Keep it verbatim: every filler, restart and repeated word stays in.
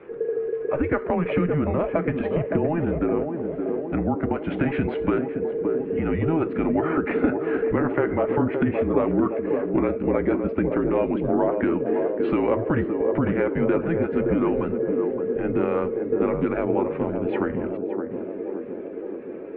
I think I've probably showed you enough. I can just keep going and uh, and work a bunch of stations, but you know, you know that's going to work. Matter of fact, my first station that I worked when I when I got this thing turned on was Morocco, so I'm pretty pretty happy with that. I think that's a good omen, and uh, that I'm going to have a lot of fun with this radio.